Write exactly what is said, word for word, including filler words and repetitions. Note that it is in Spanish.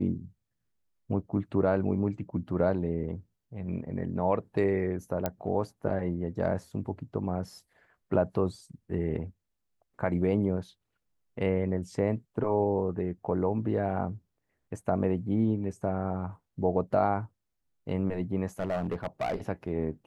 muy, muy cultural, muy multicultural. eh, En, en el norte está la costa y allá es un poquito más platos eh, caribeños. En el centro de Colombia está Medellín, está Bogotá. En Medellín está la bandeja paisa, que